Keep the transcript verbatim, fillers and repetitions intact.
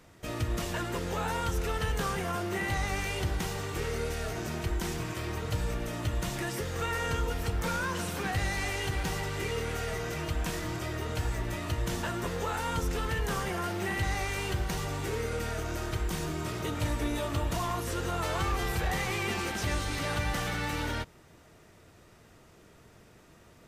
And the world's gonna know your name, 'cause you burn with the brightest flame. And the world's gonna know your name, and you'll be on the walls of the Hall of Fame, the champion.